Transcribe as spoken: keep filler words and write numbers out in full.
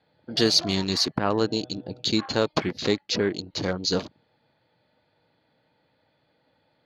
Largest municipality in Akita Prefecture in terms of